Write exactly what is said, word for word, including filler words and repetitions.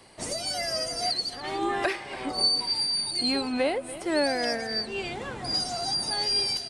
You missed her. Yeah.